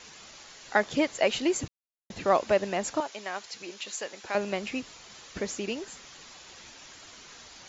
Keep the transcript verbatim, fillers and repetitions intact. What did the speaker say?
Are kids actually enthralled by the mascot enough to be interested in parliamentary proceedings?